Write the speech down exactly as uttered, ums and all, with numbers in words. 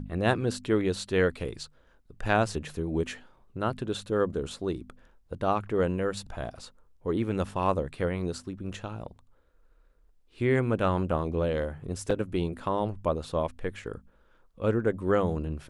and that mysterious staircase, the passage through which, not to disturb their sleep, the doctor and nurse pass, or even the father carrying the sleeping child. Here Madame Danglars, instead of being calmed by the soft picture, uttered a groan and,